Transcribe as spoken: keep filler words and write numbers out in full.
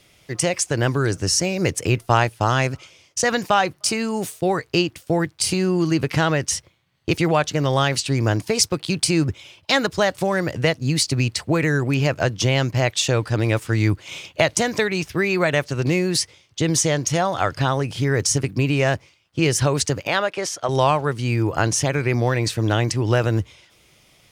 Or text, the number is the same. It's eight five five, seven five two, four eight four two. Leave a comment if you're watching on the live stream on Facebook, YouTube, and the platform that used to be Twitter. We have a jam-packed show coming up for you at ten thirty-three, right after the news. Jim Santel, our colleague here at Civic Media, he is host of Amicus, a law review on Saturday mornings from nine to eleven.